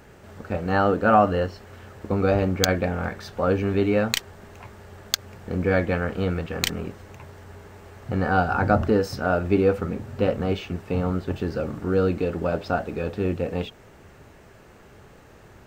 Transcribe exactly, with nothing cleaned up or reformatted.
Okay, now that we got all this, we're going to go ahead and drag down our explosion video and drag down our image underneath. And uh, I got this uh, video from Detonation Films, which is a really good website to go to. Detonation